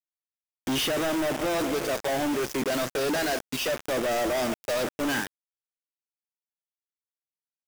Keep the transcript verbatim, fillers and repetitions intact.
دیشب ما باز به تفاهم رسیدن و فعلا از دیشب تا به الان صاحب خونه